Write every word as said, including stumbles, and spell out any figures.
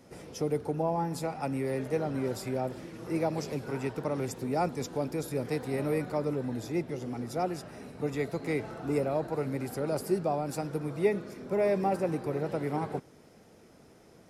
sobre cómo avanza a nivel de la universidad, digamos, el proyecto para los estudiantes, cuántos estudiantes tienen hoy en cada uno de los municipios, en Manizales, proyecto que liderado por el Ministerio de las T I C va avanzando muy bien, pero además la licorera también va a